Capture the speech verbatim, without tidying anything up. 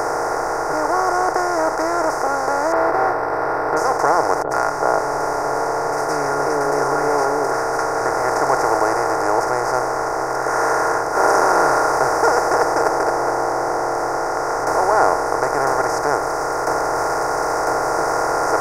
You wanna be a beautiful lady. There's no problem with that. You're too much of a lady to deal with me, son. Oh wow, I'm making everybody spin.